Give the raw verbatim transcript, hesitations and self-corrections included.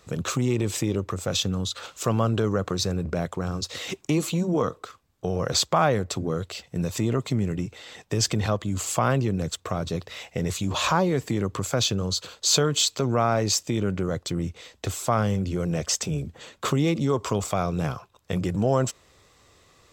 and creative theater professionals from underrepresented backgrounds. If you work or aspire to work in the theater community, this can help you find your next project. And if you hire theater professionals, search the Rise Theater Directory to find your next team. Create your profile now and get more information.